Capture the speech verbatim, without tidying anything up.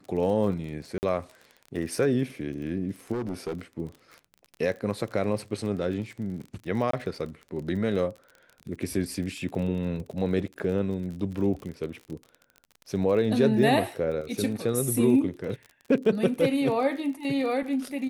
clone, sei lá. E é isso aí, filho. E foda-se, sabe? Tipo, é a nossa cara, a nossa personalidade, a gente é marcha, sabe? Tipo, bem melhor do que se, se vestir como um, como um americano do Brooklyn, sabe? Tipo, você mora em Diadema, né? cara. E, você tipo, não é do sim, Brooklyn, cara. No interior do interior do interior